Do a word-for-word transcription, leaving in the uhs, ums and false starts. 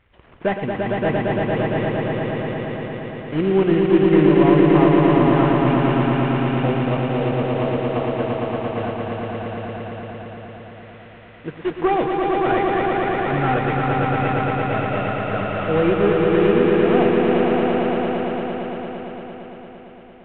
Second, second, second, second, second, second. Anyone who is visiting the lollipop will not be hold up, hold up, hold up, hold up. It's just gross. Right. I'm not a big fan of the flavor.